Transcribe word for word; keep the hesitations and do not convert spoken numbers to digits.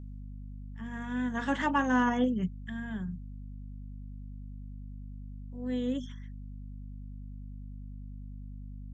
อาแล้วเขาทำอะไรอาอุ๊ย